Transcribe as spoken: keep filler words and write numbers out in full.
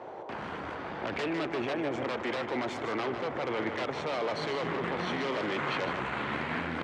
Aquell mateix any es retirà com a astronauta per dedicar-se a la seva professió de metge.